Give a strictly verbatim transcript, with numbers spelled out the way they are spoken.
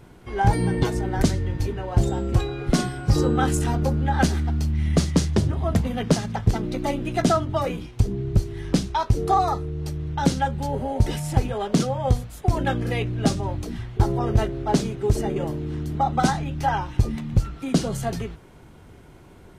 lahat ng kasalanan yung ginawa sa akin. Sumasabog na anak. Noon pinagtatakpan kita, hindi ka tomboy. Ako ang naguhugas sa'yo noong unang regla mo. Ako ang nagpaligo sa'yo. Babae ka dito sa dib...